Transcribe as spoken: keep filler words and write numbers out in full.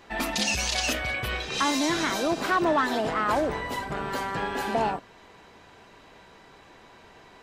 เอาเนื้อหารูปภาพมาวางเลเยอร์แบบ